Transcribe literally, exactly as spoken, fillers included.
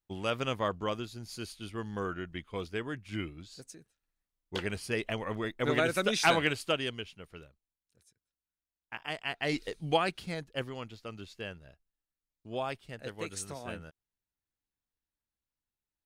eleven of our brothers and sisters were murdered because they were Jews. That's it. We're going to say, and we're, we're, and we're going to study a Mishnah for them. That's it. I, I, I, why can't everyone just understand that? Why can't it everyone just understand time. that?